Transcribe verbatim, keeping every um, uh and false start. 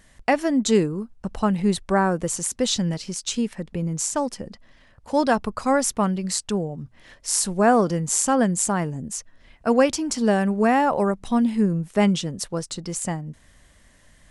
Evan Dhu, upon whose brow the suspicion that his chief had been insulted, called up a corresponding storm, swelled in sullen silence, awaiting to learn where or upon whom vengeance was to descend.